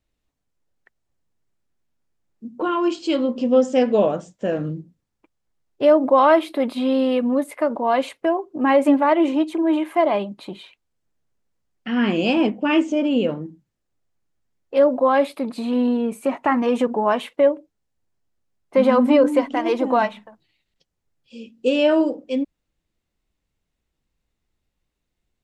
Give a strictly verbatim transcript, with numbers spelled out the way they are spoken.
Qual estilo que você gosta? Eu gosto de música gospel, mas em vários ritmos diferentes. Ah, é? Quais seriam? Eu gosto de sertanejo gospel. Você já ouviu Hum, que sertanejo legal. gospel? Eu